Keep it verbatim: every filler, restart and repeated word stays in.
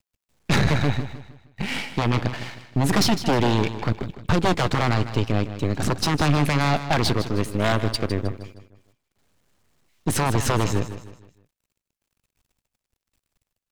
いや、なんか、難しいっていうより、こういっぱいデータを取らないといけないっていう、なんかそっちの大変さがある仕事ですね、どっちかというと。そうです、そうです。